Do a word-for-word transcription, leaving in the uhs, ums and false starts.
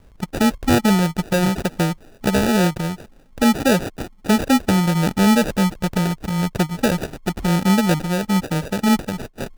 The people who live beside the surface that are eroded consist and continue to be indispensable connections exist between individual and social interests.